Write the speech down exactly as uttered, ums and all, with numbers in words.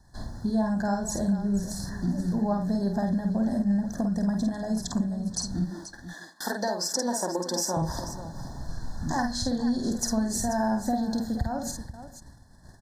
young girls and youth who are very vulnerable and from the marginalized community. Firdaus, tell us about yourself. Actually, it was uh, very difficult